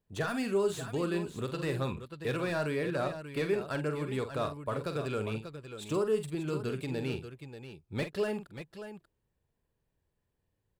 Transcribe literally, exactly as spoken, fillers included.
Jamie rose Bolin మృతదేహం ఇరవై ఆరు ఏళ్ల కెవిన్ అండర్వుడ్ యొక్క పడక గదిలోని స్టోరేజ్ బిన్లో దొరికిందని మెక్లైన్ మెక్లైన్